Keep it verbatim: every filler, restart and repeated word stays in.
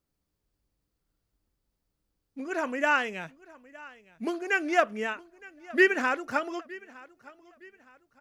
มึงก็ทำไม่ได้ไงมึงก็นั่งเงียบเงี้ยมีปัญหาทุกครั้งมึงก็มีปัญหาทุกครั้งมึงก็มีปัญหาทุกครั้ง